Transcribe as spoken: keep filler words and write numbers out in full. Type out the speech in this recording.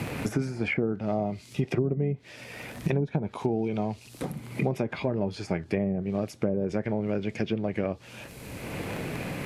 This is a shirt uh, he threw to me, and it was kind of cool, you know. Once I caught it, I was just like, damn, you know, that's badass. I can only imagine catching like a